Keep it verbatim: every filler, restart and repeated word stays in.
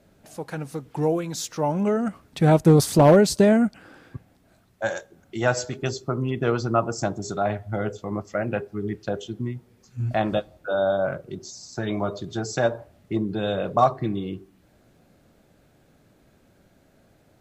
for kind of a growing stronger to have those flowers there? Uh, yes, because for me there was another sentence that I have heard from a friend that really touched me, mm-hmm. and that uh, it's saying what you just said. In the balcony,